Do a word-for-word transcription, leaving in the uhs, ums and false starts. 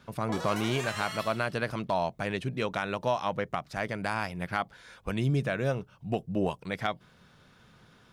ฟังอยู่ตอนนี้นะครับแล้วก็น่าจะได้คำตอบไปในชุดเดียวกันแล้วก็เอาไปปรับใช้กันได้นะครับวันนี้มีแต่เรื่องบวกๆนะครับ